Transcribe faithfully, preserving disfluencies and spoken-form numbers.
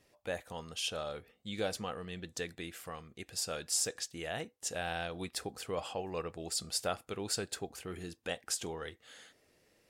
back on the show. You guys might remember Digby from episode sixty-eight. Uh, we talked through a whole lot of awesome stuff, but also talked through his backstory.